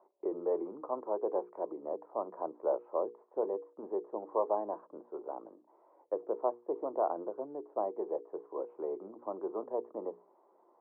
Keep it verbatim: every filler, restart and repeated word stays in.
In Berlin kommt heute das Kabinett von Kanzler Scholz zur letzten Sitzung vor Weihnachten zusammen. Es befasst sich unter anderem mit zwei Gesetzesvorschlägen von Gesundheitsminister